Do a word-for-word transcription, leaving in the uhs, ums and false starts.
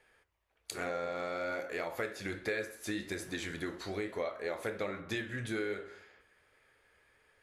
Euh, et en fait, il le teste, tu sais, il teste des jeux vidéo pourris, quoi. Et en fait, dans le début de